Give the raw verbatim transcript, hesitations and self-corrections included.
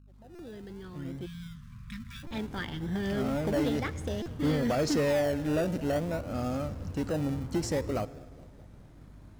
bốn người mình ngồi ừ. thì an toàn hơn, à, cũng đi đắt xe. Ừ, bởi xe lớn thiệt lớn đó, à, chỉ có một chiếc xe của Lộc.